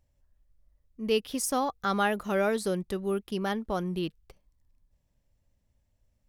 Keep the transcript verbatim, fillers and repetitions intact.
দেখিছ আমাৰ ঘৰৰ জন্তুবোৰ কিমান পণ্ডিত